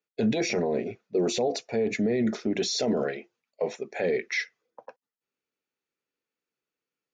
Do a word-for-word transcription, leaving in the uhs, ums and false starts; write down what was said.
Additionally, the results page may include a summary of the page.